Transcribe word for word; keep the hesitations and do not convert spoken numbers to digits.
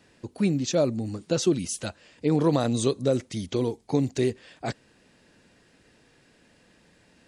quindici album da solista e un romanzo dal titolo Con te a